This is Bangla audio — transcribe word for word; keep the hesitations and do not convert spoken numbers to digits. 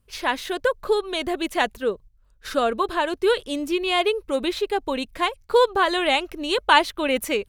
শাশ্বত খুব মেধাবী ছাত্র। সর্বভারতীয় ইঞ্জিনিয়ারিং প্রবেশিকা পরীক্ষায় খুব ভালো র‍্যাঙ্ক নিয়ে পাশ করেছে।